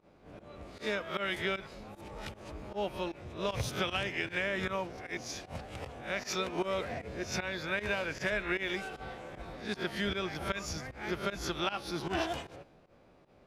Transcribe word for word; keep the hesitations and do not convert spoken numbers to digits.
Yeah, very good. Awful lost the leg in there, you know, it's excellent work. It's times an eight out of ten, really. Just a few little defensive defensive lapses which